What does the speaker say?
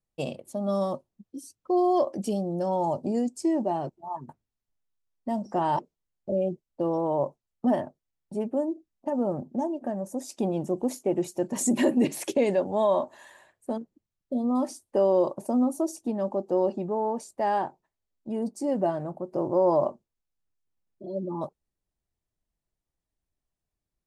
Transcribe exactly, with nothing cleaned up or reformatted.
えーその、メキシコ人の YouTuber が、なんか、えーっと、まあ、自分、多分何かの組織に属してる人たちなんですけれども、そ、その人、その組織のことを誹謗した YouTuber のことを、あの、